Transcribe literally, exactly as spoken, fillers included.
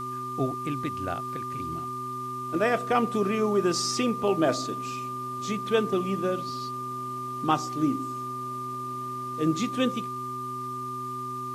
u l-bidla fil-klima. And I have come to Rio with a simple message. G twenty leaders must lead. And G twenty